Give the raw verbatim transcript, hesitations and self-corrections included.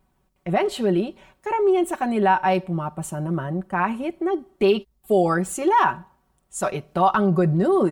Eventually, karamihan sa kanila ay pumapasa naman kahit nag-take four sila. So ito ang good news.